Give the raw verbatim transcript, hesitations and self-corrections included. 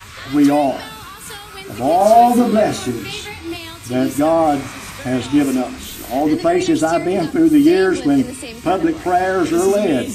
we are of all the blessings that God has given us. All the places I've been through the years when public prayers are led.